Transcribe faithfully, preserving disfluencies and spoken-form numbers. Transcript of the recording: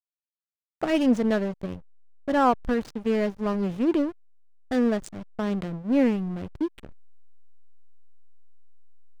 Fighting's another thing, but I'll persevere as long as you do, unless I find I'm wearying my teacher."